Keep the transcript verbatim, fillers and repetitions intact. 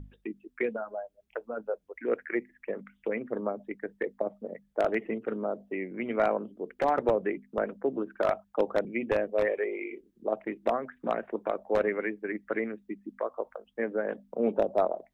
investīciju piedāvājumiem, tad vajadzētu būt ļoti kritiskiem par to informāciju, kas tiek pasniegta. Tā visa informācija, viņa vēlams būtu pārbaudīt, vai nu publiskā kaut kādā vidē, vai arī Latvijas bankas mājaslapā, ko arī var izdarīt par investīciju pakalpojumu sniedzējiem un tā tālāk.